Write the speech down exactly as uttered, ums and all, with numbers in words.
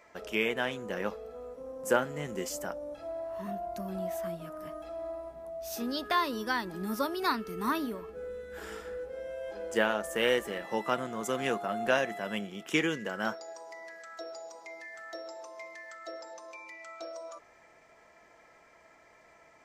消えないんだよ。残念でした。本当に最悪。死にたい以外に望みなんてないよ。じゃあせいぜい他の望みを考えるために生きるんだな。